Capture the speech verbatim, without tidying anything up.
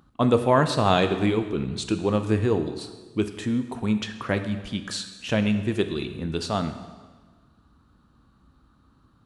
On the far side of the open stood one of the hills, with two quaint craggy peaks shining vividly in the sun.